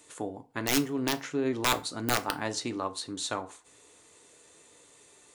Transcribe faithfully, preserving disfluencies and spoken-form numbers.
For an angel naturally loves another as he loves himself.